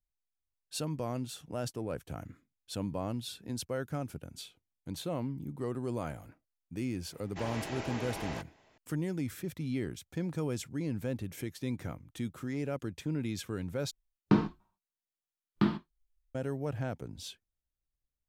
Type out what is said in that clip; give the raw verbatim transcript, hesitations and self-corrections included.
Some bonds last a lifetime. Some bonds inspire confidence. And some you grow to rely on. These are the bonds worth investing in. For nearly fifty years, PIMCO has reinvented fixed income to create opportunities for investors. No matter what happens,